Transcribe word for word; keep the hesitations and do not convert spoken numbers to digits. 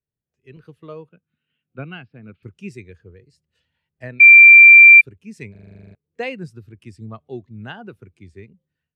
ingevlogen. Daarna zijn er verkiezingen geweest. En verkiezingen, tijdens de verkiezing, maar ook na de verkiezing,